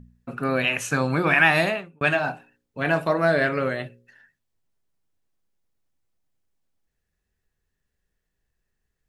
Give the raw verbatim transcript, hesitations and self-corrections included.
Loco, eso, muy buena, ¿eh? Buena, buena forma de verlo, güey.